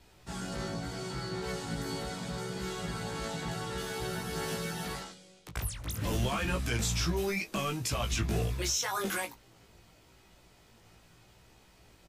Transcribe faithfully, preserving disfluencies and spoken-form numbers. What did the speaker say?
A lineup that's truly untouchable. Michelle and Greg.